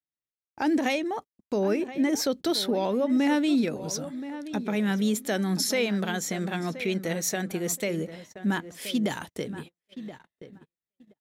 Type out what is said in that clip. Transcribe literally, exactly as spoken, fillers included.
Andremo poi nel sottosuolo meraviglioso. A prima vista non sembra, sembrano più interessanti le stelle, ma fidatevi.